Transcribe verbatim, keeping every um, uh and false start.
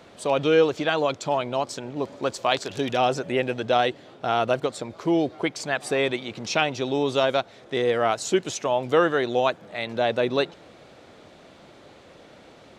Side wheel, if you don't like tying knots, and look, let's face it, who does at the end of the day? Uh, they've got some cool quick snaps there that you can change your lures over. They're uh, super strong, very, very light, and uh, they let